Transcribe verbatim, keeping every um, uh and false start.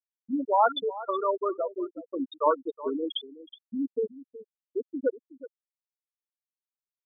You watch it turnover numbers from start to finish. You think this is a